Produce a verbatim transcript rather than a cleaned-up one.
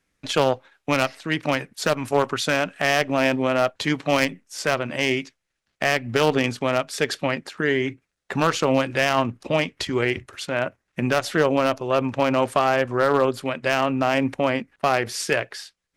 went up three point seven four percent. Ag land went up two point seven eight. Ag buildings went up six point three. Commercial went down zero point two eight percent. Industrial went up eleven point oh five. Railroads went down nine point five six.